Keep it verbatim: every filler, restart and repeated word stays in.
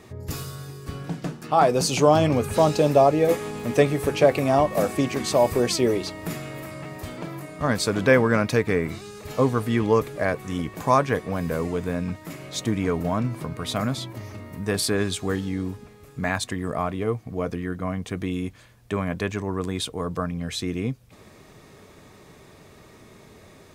Hi, this is Ryan with Front End Audio, and thank you for checking out our featured software series. Alright, so today we're going to take a overview look at the project window within Studio One from PreSonus. This is where you master your audio, whether you're going to be doing a digital release or burning your C D.